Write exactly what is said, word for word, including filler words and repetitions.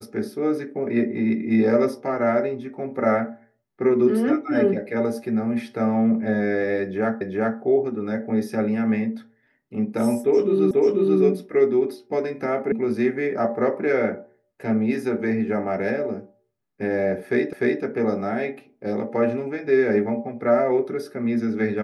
as pessoas e, com- e, e- e elas pararem de comprar produtos da Nike, Uhum. aquelas que não estão é, de, a- de acordo, né, com esse alinhamento. Então, todos os, Sim, todos os outros produtos podem estar, inclusive a própria camisa verde e amarela, é, feita, feita pela Nike, ela pode não vender. Aí vão comprar outras camisas verde